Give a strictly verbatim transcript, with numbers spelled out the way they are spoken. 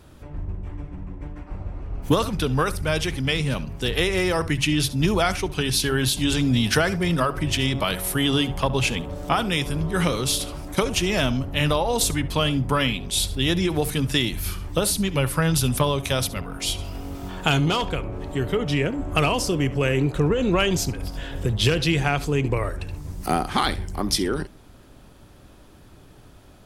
Welcome to Mirth, Magic, and Mayhem, the A A R P G's new actual play series using the Dragonbane R P G by Free League Publishing. I'm Nathan, your host, co-G M, and I'll also be playing Brains, the Idiot Wolfkin Thief. Let's meet my friends and fellow cast members. I'm Malcolm, your co-G M, and I'll also be playing Corinne Rhinesmith, the judgy halfling bard. Uh, hi, I'm Tyr.